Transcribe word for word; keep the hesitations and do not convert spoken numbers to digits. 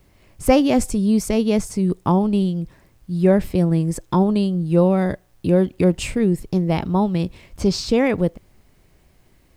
Say yes to you. Say yes to owning your feelings, owning your your your truth in that moment, to share it with them.